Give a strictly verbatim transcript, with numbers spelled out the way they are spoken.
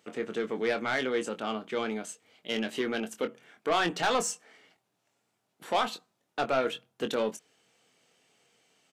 people do, but we have Mary Louise O'Donnell joining us in a few minutes. But Brian, tell us, what about the Dubs?